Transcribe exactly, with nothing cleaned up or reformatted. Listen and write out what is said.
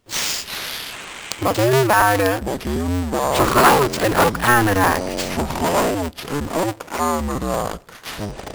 wat hun waarde vergroot en ook aanraakt. Vergroot en ook aanraakt.